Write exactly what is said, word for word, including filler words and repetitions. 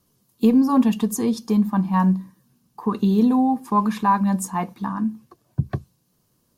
Ebenso unterstütze ich den von Herrn Coelho vorgeschlagenen Zeitplan.